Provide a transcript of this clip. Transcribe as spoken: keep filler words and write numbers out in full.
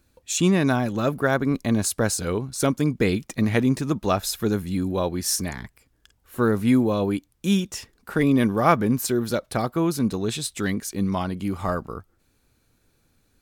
Sheena and I love grabbing an espresso, something baked, and heading to the bluffs for the view while we snack. For a view while we eat, Crane and Robin serves up tacos and delicious drinks in Montague Harbor.